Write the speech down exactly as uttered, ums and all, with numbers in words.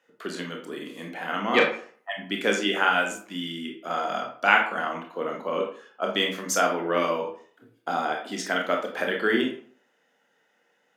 presumably in Panama. Yep. And because he has the uh, background, quote unquote, of being from Savile Row, uh, he's kind of got the pedigree.